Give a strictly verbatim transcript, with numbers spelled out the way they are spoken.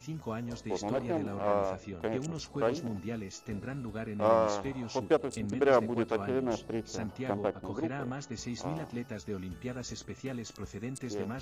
Cinco años de historia de la organización, que unos Juegos Mundiales tendrán lugar en el hemisferio sur. En menos de cuatro años, Santiago acogerá a más de seis mil atletas de Olimpiadas especiales procedentes de más